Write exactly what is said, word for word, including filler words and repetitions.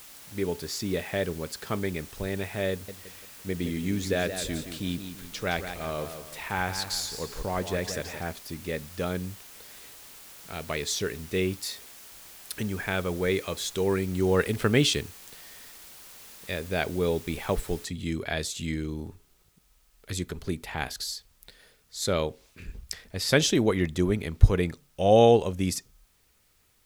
be able to see ahead of what's coming and plan ahead. Maybe you use that to keep track of tasks or projects that have to get done uh, by a certain date. And you have a way of storing your information uh, that will be helpful to you as you as you complete tasks. So essentially what you're doing and putting all of these